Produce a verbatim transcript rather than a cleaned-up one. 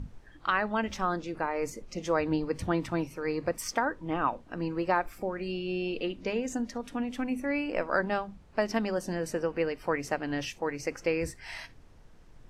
I want to challenge you guys to join me with twenty twenty-three, but start now. I mean, we got forty-eight days until twenty twenty-three, or no, by the time you listen to this, it'll be like forty-seven-ish, forty-six days.